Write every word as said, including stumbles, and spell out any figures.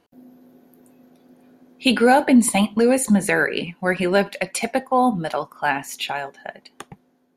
He grew up in Saint Louis, Missouri, where he lived a typical middle-class childhood.